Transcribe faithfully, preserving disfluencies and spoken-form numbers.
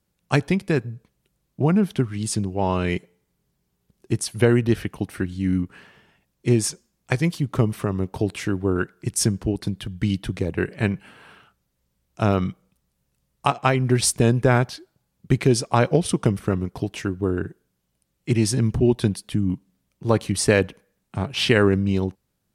I think that one of the reasons why it's very difficult for you is I think you come from a culture where it's important to be together. And um, I, I understand that because I also come from a culture where it is important to, like you said, uh, share a meal.